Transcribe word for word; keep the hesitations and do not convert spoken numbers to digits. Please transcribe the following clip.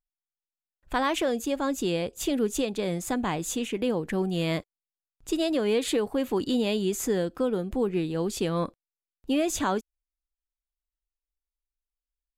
法拉盛街坊节庆祝建镇三百七十六周年。今年纽约市恢复一年一次哥伦布日游行。纽约桥